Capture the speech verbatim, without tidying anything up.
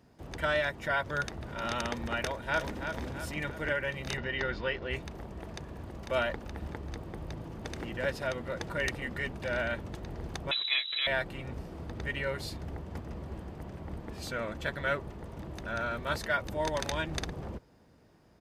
Kayak Trapper. Um, I don't haven't, haven't, haven't seen him put out any new videos lately, but he does have a, quite a few good uh, kayaking videos. So check him out. Uh, Muscat four one one.